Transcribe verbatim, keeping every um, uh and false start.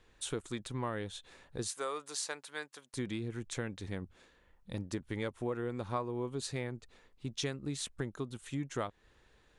swiftly to Marius, as though the sentiment of duty had returned to him, and dipping up water in the hollow of his hand, he gently sprinkled a few drops